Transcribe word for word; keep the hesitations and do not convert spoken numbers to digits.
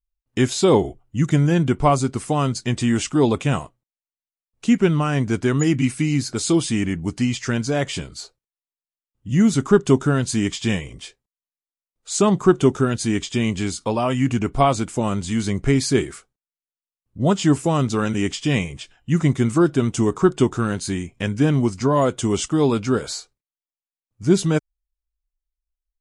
If so, you can then deposit the funds into your Skrill account. Keep in mind that there may be fees associated with these transactions. Use a cryptocurrency exchange. Some cryptocurrency exchanges allow you to deposit funds using PaySafe. Once your funds are in the exchange, you can convert them to a cryptocurrency and then withdraw it to a Skrill address. This method